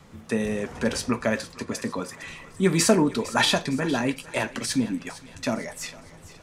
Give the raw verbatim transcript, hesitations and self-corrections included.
per sbloccare tutte queste cose. Io vi saluto, lasciate un bel like e al prossimo video. Ciao ragazzi.